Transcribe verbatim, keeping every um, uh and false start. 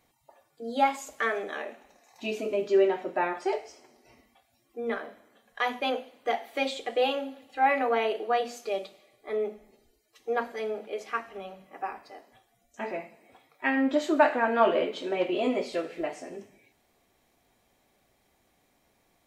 Yes and no. Do you think they do enough about it? No. I think that fish are being thrown away, wasted, and nothing is happening about it. Okay. And just from background knowledge, maybe in this geography lesson,